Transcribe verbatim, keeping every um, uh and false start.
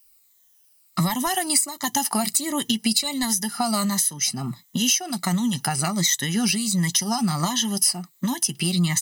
Варвара несла кота в квартиру и печально вздыхала о насущном. Еще накануне казалось, что ее жизнь начала налаживаться, но теперь не